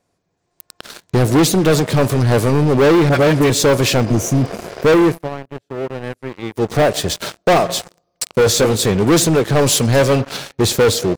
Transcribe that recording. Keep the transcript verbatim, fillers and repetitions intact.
You have wisdom doesn't come from heaven, where you have envy and selfish ambition, there you find disorder and every evil practice. But, verse seventeen, the wisdom that comes from heaven is first of all